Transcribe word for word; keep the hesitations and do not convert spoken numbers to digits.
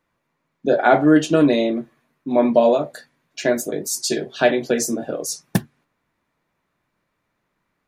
The Aboriginal name "Mombolloc" translates to "hiding place in the hills".